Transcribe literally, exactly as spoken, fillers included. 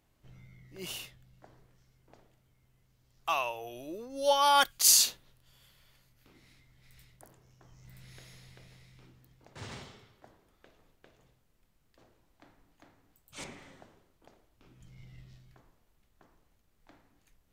Oh, what?